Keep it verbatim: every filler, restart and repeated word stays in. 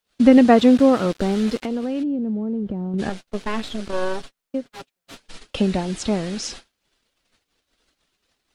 Then a bedroom door opened, and a lady in a morning gown of the fashionable came downstairs.